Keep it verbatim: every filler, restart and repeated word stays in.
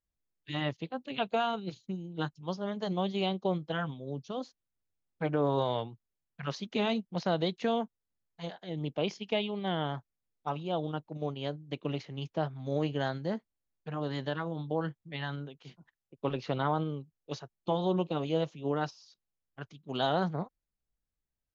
Eh, fíjate que acá lastimosamente no llegué a encontrar muchos, pero, pero sí que hay. O sea, de hecho, eh, en mi país sí que hay una, había una comunidad de coleccionistas muy grande, pero de Dragon Ball eran de que, que coleccionaban, o sea, todo lo que había de figuras articuladas, ¿no?